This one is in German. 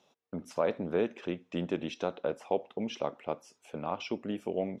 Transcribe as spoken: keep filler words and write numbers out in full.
Im Zweiten Weltkrieg diente die Stadt als Hauptumschlagplatz für Nachschublieferungen